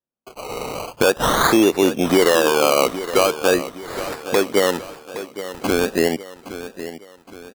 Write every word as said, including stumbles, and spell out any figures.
Let's see if we can get a uh, Scarface again.